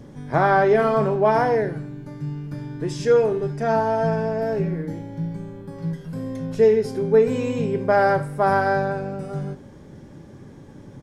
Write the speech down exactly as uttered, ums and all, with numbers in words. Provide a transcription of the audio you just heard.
high on a wire. They sure look tired, chased away by fire.